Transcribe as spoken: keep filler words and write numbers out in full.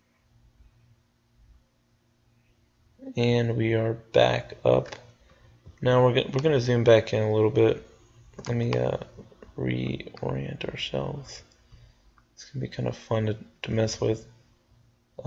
And we are back up. Now we're gonna, we're going to zoom back in a little bit. Let me uh, reorient ourselves. It's going to be kind of fun to, to mess with.